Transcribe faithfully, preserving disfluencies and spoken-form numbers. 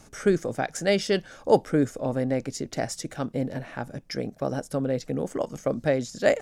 proof of vaccination or proof of a negative test to come in and have a drink. Well, that's dominating an awful lot of the front page today.